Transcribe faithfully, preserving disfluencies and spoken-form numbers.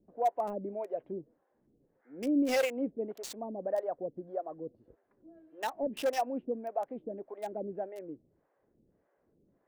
kuwapa ahadi moja tu. Mimi heri nife nikisimama badala ya kuwapigia magoti. Na option ya mwisho mmebakisha ni kuniangamiza mimi.